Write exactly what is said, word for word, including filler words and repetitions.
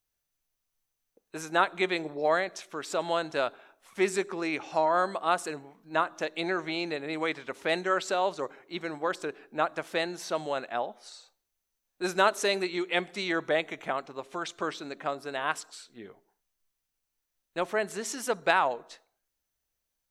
This is not giving warrant for someone to physically harm us and not to intervene in any way to defend ourselves, or even worse, to not defend someone else. This is not saying that you empty your bank account to the first person that comes and asks you. No, friends, this is about